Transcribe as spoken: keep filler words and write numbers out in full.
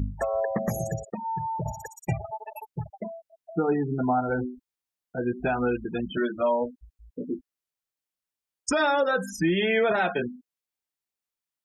Still using the monitor. I just downloaded DaVinci Resolve. So let's see what happens.